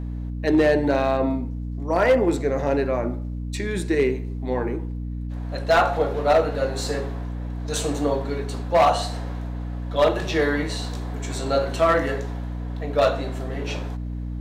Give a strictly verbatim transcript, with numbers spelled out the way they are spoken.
And then um, Ryan was going to hunt it on Tuesday morning. At that point, what I would have done is said, this one's no good, it's a bust. Gone to Jerry's, which was another target, and got the information.